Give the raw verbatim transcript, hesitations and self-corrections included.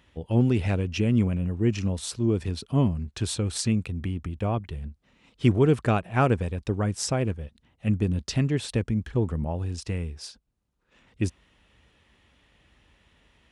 only had a genuine and original slough of his own to so sink and be bedaubed in, he would have got out of it at the right side of it, and been a tender-stepping pilgrim all his days. Is